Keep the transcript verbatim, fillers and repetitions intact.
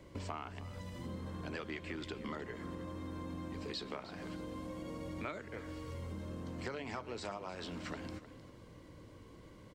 Fine. And they'll be accused of murder if they survive. Murder? Killing helpless allies and friends.